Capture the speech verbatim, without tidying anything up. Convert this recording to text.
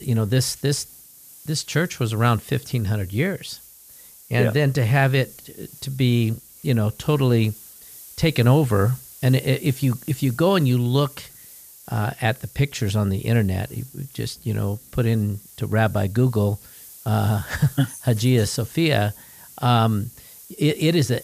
you know, this this this church was around fifteen hundred years. And yeah. then to have it to be, you know, totally taken over. And if you if you go and you look uh, at the pictures on the internet, you just, you know, put into Rabbi Google uh, Hagia Sophia, um, it, it is a